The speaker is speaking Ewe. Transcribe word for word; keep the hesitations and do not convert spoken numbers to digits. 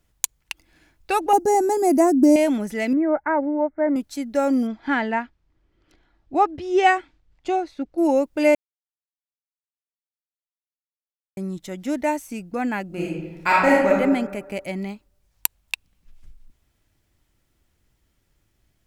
Togbɔ be meme ɖagbɛ moslemiwo awu woƒe ŋutidɔnu hã la, wobia tso sukuwo kple nyitsɔdzoɖa si gbɔna gbe abe gbɔɖemeŋkeke ene.